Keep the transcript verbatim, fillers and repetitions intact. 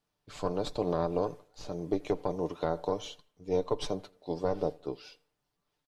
Οι φωνές των άλλων, σαν μπήκε ο Πανουργάκος, διέκοψαν την κουβέντα τους.